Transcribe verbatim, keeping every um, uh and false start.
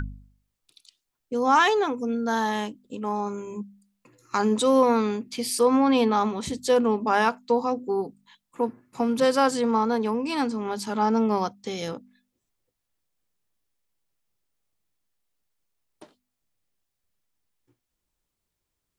유아이는 근데 이런 안 좋은 뒷소문이나 뭐 실제로 마약도 하고 그런 범죄자지만은 연기는 정말 잘하는 것 같아요.